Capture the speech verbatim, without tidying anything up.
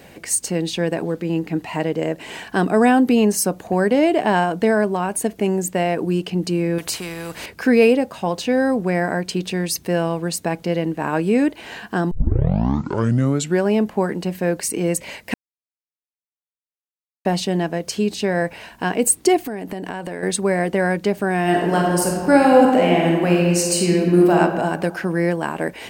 to ensure that we're being competitive. Um, around being supported, uh, there are lots of things that we can do to create a culture where our teachers feel respected and valued. Um, I know is really important to folks is profession of a teacher, uh, it's different than others where there are different levels of growth and ways to move up uh, the career ladder.